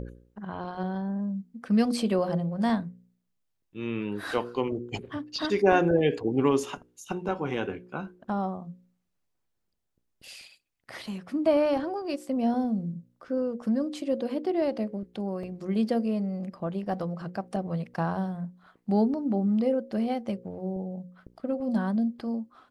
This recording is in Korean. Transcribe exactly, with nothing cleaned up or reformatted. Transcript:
아, 금융치료 하는구나. 음, 조금 시간을 돈으로 사, 산다고 해야 될까? 어, 그래. 근데 한국에 있으면 그 금융치료도 해드려야 되고 또 이 물리적인 거리가 너무 가깝다 보니까 몸은 몸대로 또 해야 되고. 그리고 나는 또